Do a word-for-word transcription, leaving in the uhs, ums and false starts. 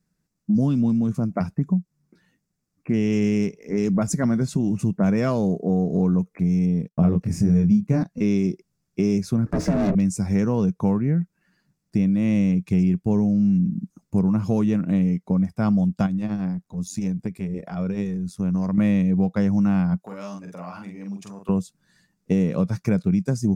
muy, muy, muy fantástico, que eh, básicamente su, su tarea o, o, o lo que, a lo que se dedica eh, es una especie de mensajero de courier. Tiene que ir por un por una joya eh, con esta montaña consciente que abre su enorme boca y es una cueva donde trabajan y viven muchos otros eh, otras criaturitas y